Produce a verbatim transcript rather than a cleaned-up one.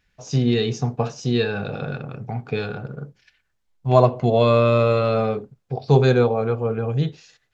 Si, ils sont partis, euh, donc euh, voilà, pour, euh, pour sauver leur, leur, leur vie.